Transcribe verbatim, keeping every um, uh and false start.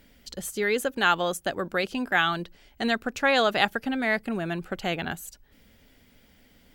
a series of novels that were breaking ground in their portrayal of African American women protagonists.